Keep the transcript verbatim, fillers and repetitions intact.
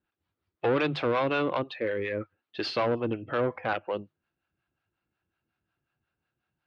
Born in Toronto, Ontario, to Solomon and Pearl Kaplan.